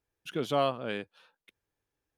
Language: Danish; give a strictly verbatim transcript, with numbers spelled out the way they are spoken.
skal så, øh